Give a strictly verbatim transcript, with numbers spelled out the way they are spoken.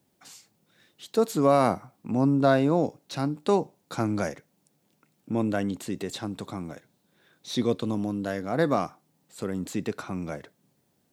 一つは問題をちゃんと考える。問題についてちゃんと考える。仕事の問題があればそれについて考える。